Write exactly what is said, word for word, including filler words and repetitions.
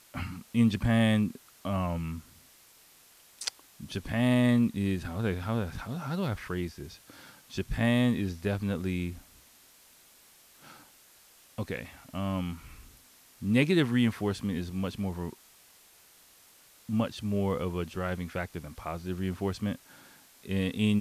in Japan, um, Japan is how do I, how how how do I phrase this? Japan is definitely okay. Um, negative reinforcement is much more of a much more of a driving factor than positive reinforcement. In, in